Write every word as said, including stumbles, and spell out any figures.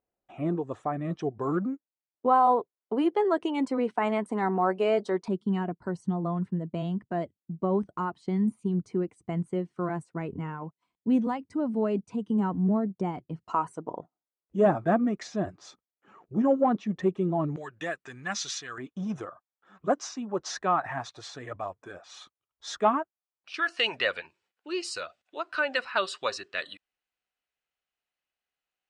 handle the financial burden? Well, we've been looking into refinancing our mortgage or taking out a personal loan from the bank, but both options seem too expensive for us right now. We'd like to avoid taking out more debt if possible. Yeah, that makes sense. We don't want you taking on more debt than necessary either. Let's see what Scott has to say about this. Scott? Sure thing, Devin. Lisa, what kind of house was it that you...